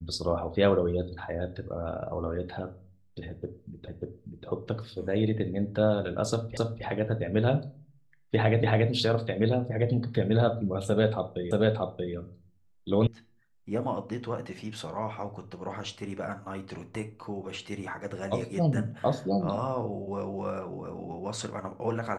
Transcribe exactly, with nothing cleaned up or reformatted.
بصراحة. وفي أولويات في الحياة بتبقى أولوياتها بت- بت- بتحطك في دايرة إن أنت للأسف في حاجات هتعملها، في حاجات في حاجات مش هتعرف تعملها، في حاجات ممكن تعملها في المناسبات حرفيا، مناسبات حرفيا. لو أنت ياما قضيت وقت فيه بصراحة، وكنت بروح اشتري بقى النايتروتك، وبشتري حاجات غالية أصلا جدا. أصلا اه و- و- و- واصرف. انا اقول لك على